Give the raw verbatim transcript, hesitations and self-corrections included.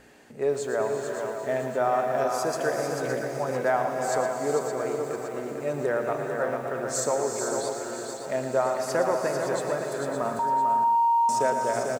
Israel. And uh, as Sister Amy had pointed out so beautifully at the end there about praying for the soldiers, and uh, several things just went through my mind. Said that